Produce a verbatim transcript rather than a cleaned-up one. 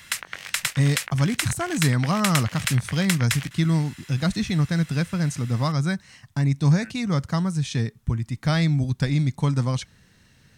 אבל היא התייחסה לזה, היא אמרה, לקחתי פריים ועשיתי כאילו, הרגשתי שהיא נותנת רפרנס לדבר הזה, אני תוהה כאילו עד כמה זה שפוליטיקאים מורתעים מכל דבר ש...